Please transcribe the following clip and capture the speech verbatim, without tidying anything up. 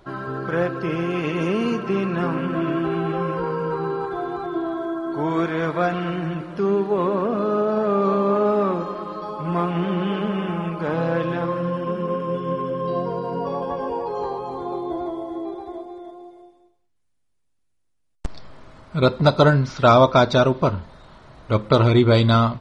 प्रतिदिनं कुर्वन्तु वो मङ्गलम्। રત્નકરણ શ્રાવક આચાર ઉપર ડોક્ટર હરિભાઈના